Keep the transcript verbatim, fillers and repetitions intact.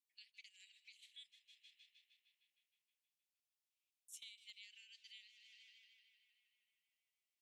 Respira, respira. Sí, sería raro tener